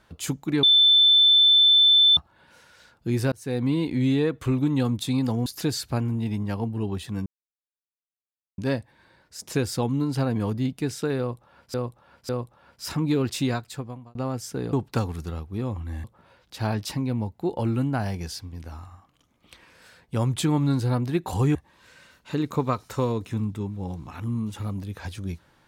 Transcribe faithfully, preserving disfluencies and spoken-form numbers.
죽 끓여. 의사쌤이 위에 붉은 염증이 너무 스트레스 받는 일 있냐고 물어보시는데 스트레스 없는 사람이 어디 있겠어요. 그래서 삼 개월치 약 처방 받아왔어요. 없다고 그러더라고요. 네. 잘 챙겨 먹고 얼른 나야겠습니다. 염증 없는 사람들이 거의 헬리코박터 균도 뭐 많은 사람들이 가지고 있고